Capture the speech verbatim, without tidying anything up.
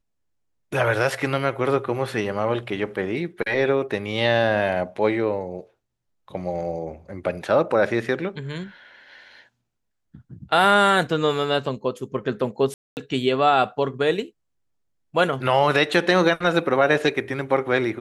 La verdad es que no me acuerdo cómo se llamaba el que yo pedí, pero tenía pollo como empanizado, por así decirlo. Ujú. Ah, entonces no, no, no era tonkotsu, porque el tonkotsu es el que lleva pork belly. Bueno, No, de hecho tengo ganas de probar ese que tiene pork belly.